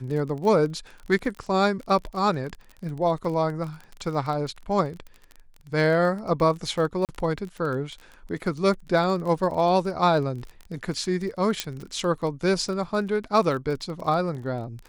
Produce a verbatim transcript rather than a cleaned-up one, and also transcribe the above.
near the woods, we could climb up on it and walk along the, to the highest point. There, above the circle of pointed firs, we could look down over all the island and could see the ocean that circled this and a hundred other bits of island ground.